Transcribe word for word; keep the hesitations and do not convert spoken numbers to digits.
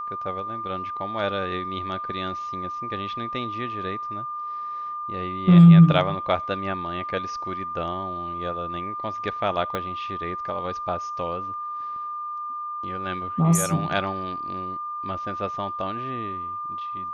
Que eu tava lembrando de como era eu e minha irmã criancinha, assim, que a gente não entendia direito, né? E aí e- entrava Uhum. no quarto da minha mãe, aquela escuridão, e ela nem conseguia falar com a gente direito, aquela voz pastosa. E eu lembro que era, Nossa. um, era um, um- uma sensação tão de, de